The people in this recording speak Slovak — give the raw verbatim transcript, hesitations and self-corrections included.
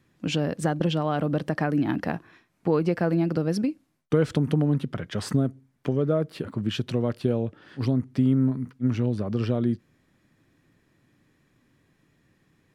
že zadržala Roberta Kaliňáka. Pôjde Kaliňák do väzby? To je v tomto momente predčasné povedať. Ako vyšetrovateľ už len tým, že ho zadržali,